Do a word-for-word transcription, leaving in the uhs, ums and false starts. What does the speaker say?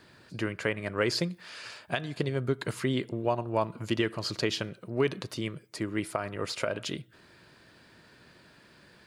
during training and racing. And you can even book a free one-on-one video consultation with the team to refine your strategy.